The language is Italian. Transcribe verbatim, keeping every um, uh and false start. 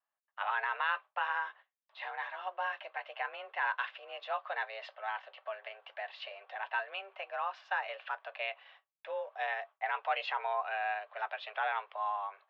una mappa, c'è una roba che praticamente a, a fine gioco ne avevi esplorato tipo il venti per cento, era talmente grossa, e il fatto che tu, eh, era un po', diciamo, eh, quella percentuale era un po'